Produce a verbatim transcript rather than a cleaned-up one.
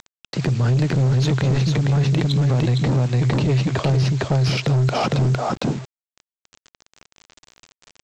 Die Gemeinde Gemeinde Kirchengemeinde Überleck im Kirchenkreis Kreis Stargard.